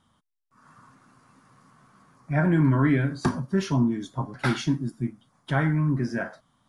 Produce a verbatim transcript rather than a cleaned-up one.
Avenue Maria's official news publication is the "Guyrin Gazette".